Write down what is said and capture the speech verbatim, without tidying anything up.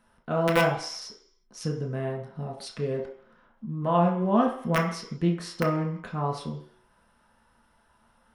"Alas," said the man, half scared, "my wife wants a big stone castle."